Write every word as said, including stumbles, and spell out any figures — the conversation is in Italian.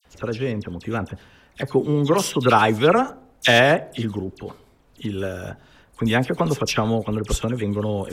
traente, motivante. Ecco, un grosso driver è il gruppo, il, quindi anche quando facciamo, quando le persone vengono